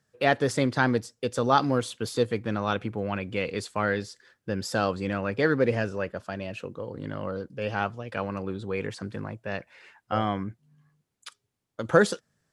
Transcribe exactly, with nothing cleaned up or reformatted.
at the same time, it's it's a lot more specific than a lot of people want to get as far as themselves. You know, like everybody has like a financial goal, you know, or they have like, I want to lose weight or something like that. Um, a person,